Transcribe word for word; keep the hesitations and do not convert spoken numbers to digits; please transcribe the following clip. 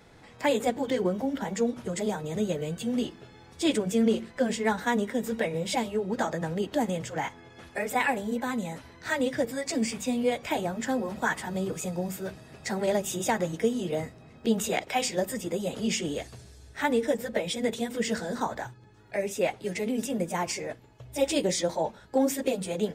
他也在部队文工团中有着两年的演员经历，这种经历更是让哈尼克兹本人善于舞蹈的能力锻炼出来。而在二零一八年，哈尼克兹正式签约太阳川文化传媒有限公司，成为了旗下的一个艺人，并且开始了自己的演艺事业。哈尼克兹本身的天赋是很好的，而且有着滤镜的加持，在这个时候，公司便决定